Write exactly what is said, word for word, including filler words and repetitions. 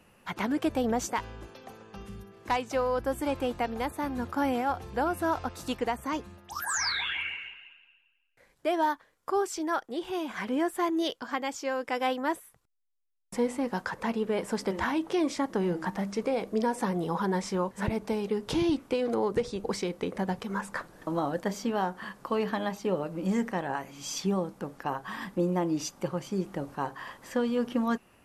傾けていました。会場を訪れていた皆さんの声をどうぞお聞きください。では講師の二瓶春代さんにお話を伺います。先生が語り部、そして体験者という形で皆さんにお話をされている経緯っていうのをぜひ教えていただけますか。まあ、私はこういう話を自らしようとかみんなに知ってほしいとかそういう気持ち